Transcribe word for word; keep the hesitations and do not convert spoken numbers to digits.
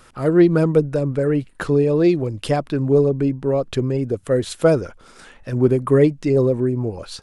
I remembered them very clearly when Captain Willoughby brought to me the first feather, and with a great deal of remorse.